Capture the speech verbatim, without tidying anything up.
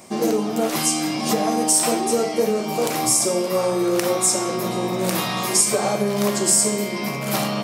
Little notes, can't expect a bitter voice. Don't know your time looking in, describing what you're seeing.